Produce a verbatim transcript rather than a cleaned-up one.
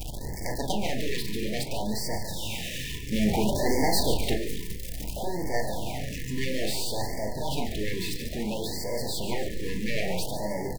Että tämmöinen tietysti tuli vastaan, missä niin kuin oli laskettu, kuinka monessa tai prosentuaalisista kunnallisessa osassa joukkueen määrästä on ollut